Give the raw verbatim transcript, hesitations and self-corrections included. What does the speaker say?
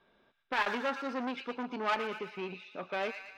Pá, diz aos teus amigos para continuarem a ter filhos, ok?